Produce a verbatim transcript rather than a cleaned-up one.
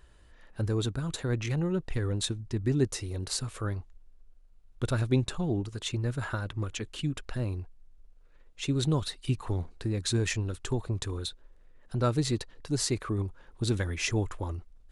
and there was about her a general appearance of debility and suffering. But I have been told that she never had much acute pain. She was not equal to the exertion of talking to us, and our visit to the sick room was a very short one.